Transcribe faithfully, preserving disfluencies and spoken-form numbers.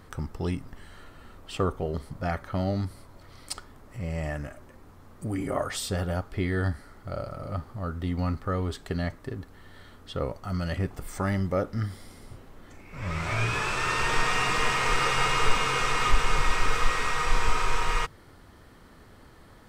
complete circle back home, and we are set up here. Uh, our D one Pro is connected, so I'm going to hit the frame button.